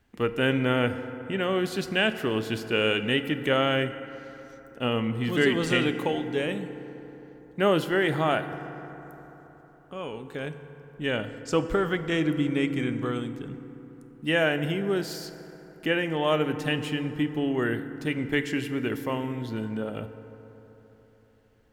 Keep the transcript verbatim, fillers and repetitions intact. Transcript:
But then, uh, you know, it was just natural. It's just a naked guy. Um, he's was very. It, was tan- it a cold day? No, it was very hot. Oh, okay. Yeah. So perfect day to be naked in Burlington. Yeah, and he was getting a lot of attention. People were taking pictures with their phones, and uh,